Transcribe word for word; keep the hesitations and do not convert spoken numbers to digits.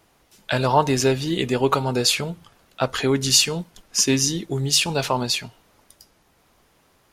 Elle rend des avis et des recommandations après audition, saisie ou mission d'information.